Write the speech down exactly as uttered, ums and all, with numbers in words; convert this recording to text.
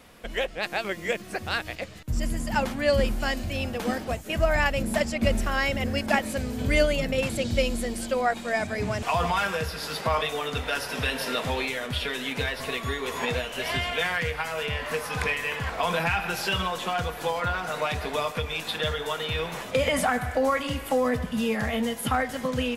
We're gonna have a good time. This is a really fun theme to work with. People are having such a good time, and we've got some really amazing things in store for everyone. On my list, this is probably one of the best events in the whole year. I'm sure you guys can agree with me that this is very highly anticipated. On behalf of the Seminole Tribe of Florida, I'd like to welcome each and every one of you. It is our forty-fourth year, and it's hard to believe.